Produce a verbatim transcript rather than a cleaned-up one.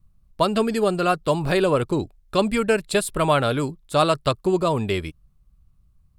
పంతొమ్మిది వందల తొంభైల వరకు కంప్యూటర్ చెస్ ప్రమాణాలు చాలా తక్కువగా ఉండేవి.